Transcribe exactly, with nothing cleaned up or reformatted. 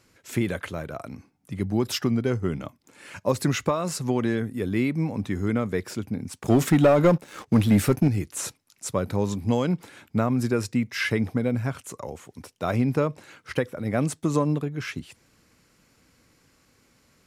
Federkleider an. Die Geburtsstunde der Höhner. Aus dem Spaß wurde ihr Leben und die Höhner wechselten ins Profilager und lieferten Hits. zweitausendneun nahmen sie das Lied Schenk mir dein Herz auf und dahinter steckt eine ganz besondere Geschichte.